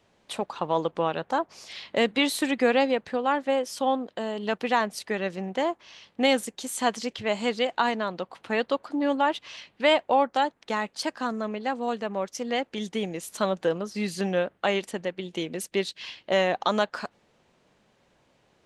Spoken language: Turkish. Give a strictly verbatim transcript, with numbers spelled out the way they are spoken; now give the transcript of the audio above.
Çok havalı bu arada. E, bir sürü görev yapıyorlar ve son e, labirent görevinde ne yazık ki Cedric ve Harry aynı anda kupaya dokunuyorlar ve orada gerçek anlamıyla Voldemort ile bildiğimiz, tanıdığımız, yüzünü ayırt edebildiğimiz bir e, ana